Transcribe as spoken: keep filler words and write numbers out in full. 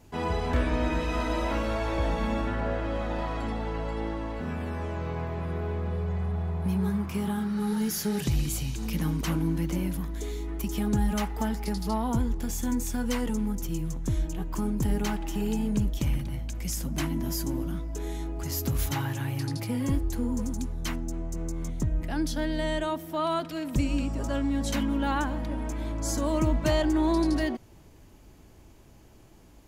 Mi mancheranno i sorrisi che da un po' non vedevo. Ti chiamerò qualche volta senza avere un motivo. Racconterò a chi mi chiede che sto bene da sola. Questo farai anche tu. Cancellerò foto e video dal mio cellulare solo per non vedere